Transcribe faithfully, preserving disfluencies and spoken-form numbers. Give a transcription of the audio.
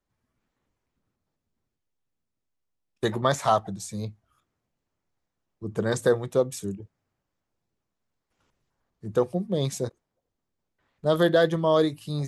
Chego mais rápido, sim. O trânsito é muito absurdo. Então compensa. Na verdade, uma hora e quinze